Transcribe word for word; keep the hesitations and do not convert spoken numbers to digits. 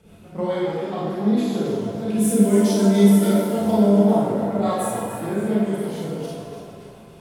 Projekt Agronomiczny, takie symboliczne miejsce w ekologii pracy.